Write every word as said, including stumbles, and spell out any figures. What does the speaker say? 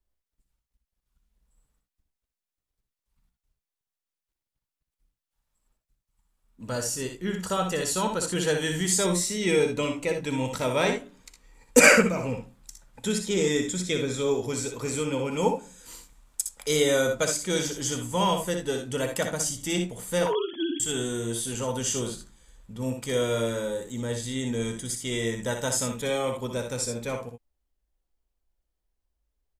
Bah, c'est ultra intéressant parce que j'avais vu ça aussi euh, dans le cadre de mon travail. Pardon. Tout ce qui est, tout ce qui est réseau, réseau, réseau neuronaux. Et euh, parce que je, je vends en fait de, de la capacité pour faire ce, ce genre de choses. Donc, euh, imagine euh, tout ce qui est data center, gros data center pour